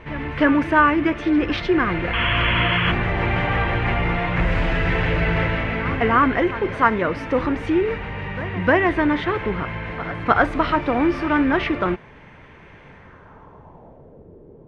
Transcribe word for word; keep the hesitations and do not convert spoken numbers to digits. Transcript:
كمساعدة اجتماعية. العام ألف وتسعمائة وستة وخمسين برز نشاطها فأصبحت عنصرا نشطا